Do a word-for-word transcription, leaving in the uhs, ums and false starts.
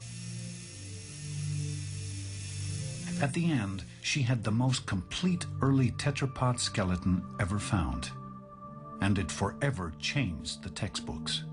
At the end, she had the most complete early tetrapod skeleton ever found, and it forever changed the textbooks.